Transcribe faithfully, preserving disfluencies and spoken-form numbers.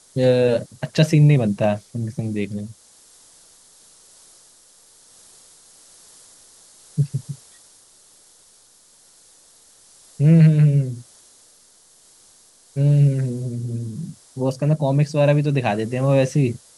अ, अच्छा सीन नहीं बनता है उनके संग देखने में। हम्म हम्म हम्म हम्म हम्म, हम्म, हम्म, हम्म। वो उसके अंदर कॉमिक्स वगैरह भी तो दिखा देते हैं वो वैसे ही।